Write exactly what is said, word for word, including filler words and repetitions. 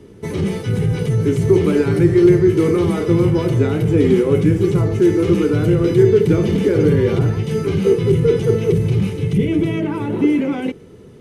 इसको बजाने के लिए भी दोनों हाथों में बहुत जान चाहिए और जिस हिसाब से दोनों बजा रहे हैं और ये तो जंप कर रहे हैं यार।